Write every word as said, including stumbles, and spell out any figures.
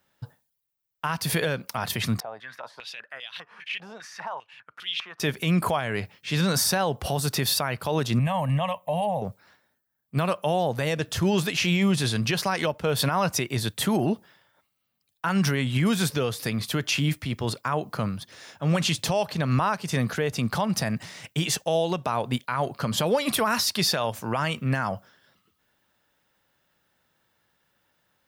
Artific- uh, artificial intelligence, that's what I said, A I. She doesn't sell appreciative inquiry. She doesn't sell positive psychology. No, not at all. Not at all. They are the tools that she uses. And just like your personality is a tool, Andrea uses those things to achieve people's outcomes. And when she's talking and marketing and creating content, it's all about the outcome. So I want you to ask yourself right now,